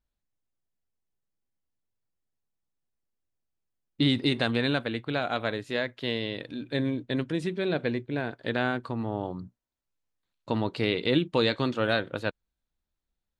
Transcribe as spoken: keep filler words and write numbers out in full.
Y, y también en la película aparecía que en, en un principio en la película era como, como que él podía controlar, o sea,